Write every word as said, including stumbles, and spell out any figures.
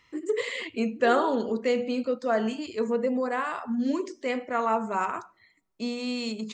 Então, o tempinho que eu tô ali, eu vou demorar muito tempo pra lavar e,